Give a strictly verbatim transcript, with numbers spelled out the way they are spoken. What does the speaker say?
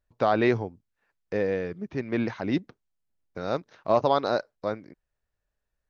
حط عليهم آه، ميتين مللي حليب. تمام. اه طبعا. آه، طبعاً